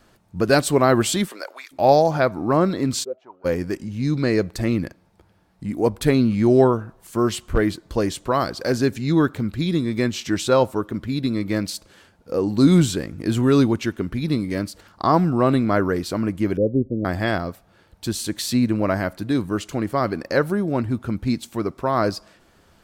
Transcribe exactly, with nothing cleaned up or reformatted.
But that's what I receive from that. We all have run in such a way that you may obtain it. You obtain your first place prize, as if you were competing against yourself or competing against uh, losing is really what you're competing against. I'm running my race. I'm going to give it everything I have to succeed in what I have to do. Verse twenty-five, and everyone who competes for the prize